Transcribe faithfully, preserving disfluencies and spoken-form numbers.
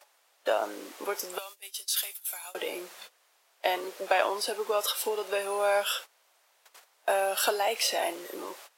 dan wordt het wel een beetje een scheve verhouding. En bij ons heb ik wel het gevoel dat we heel erg uh, gelijk zijn.